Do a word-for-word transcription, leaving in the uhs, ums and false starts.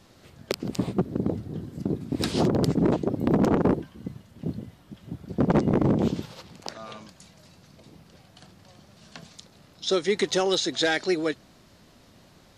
Um, so if you could tell us exactly what